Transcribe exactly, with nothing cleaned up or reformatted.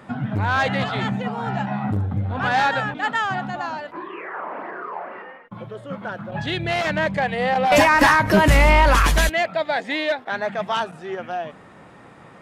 Ah, entendi. Ah, segunda. Mamaiada. Tá da hora, tá da hora. Eu tô surtado. De meia, né, Canela? Meia na canela. Caneca vazia. Caneca vazia, velho.